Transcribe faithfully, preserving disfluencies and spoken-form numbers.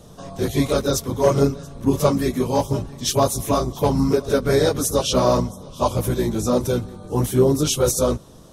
Der Krieg hat erst begonnen, Blut haben wir gerochen. Die schwarzen Flaggen kommen mit der Bayer bis nach Scham. Rache für den Gesandten und für unsere Schwestern.